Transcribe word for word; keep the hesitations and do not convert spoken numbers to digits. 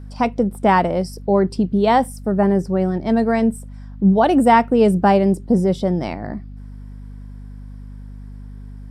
protected status, or T P S, for Venezuelan immigrants. What exactly is Biden's position there?